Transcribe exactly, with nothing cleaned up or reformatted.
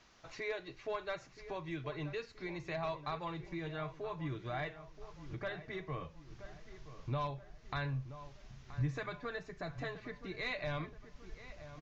three hundred, four hundred sixty-four views, but in this screen it say how I have only three hundred four views, right? Look at it, people. Now, and December twenty-sixth at ten fifty a m